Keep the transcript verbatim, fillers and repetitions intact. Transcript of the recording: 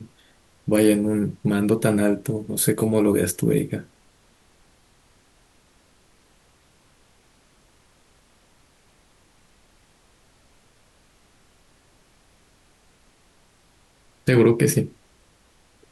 vaya en un mando tan alto. No sé cómo lo veas tú, Erika. Seguro que sí.